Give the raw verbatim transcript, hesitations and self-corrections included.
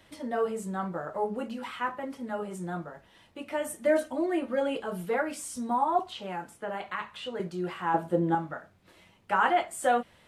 To know his number, or would you happen to know his number? Because there's only really a very small chance that I actually do have the number. Got it? So